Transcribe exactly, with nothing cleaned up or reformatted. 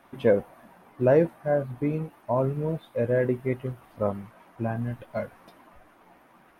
Creature life has been almost eradicated from planet Earth.